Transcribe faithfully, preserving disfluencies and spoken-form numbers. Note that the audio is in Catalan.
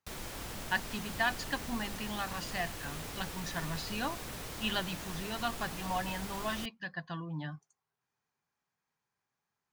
Activitats que fomentin la recerca, la conservació i la difusió del patrimoni etnològic de Catalunya.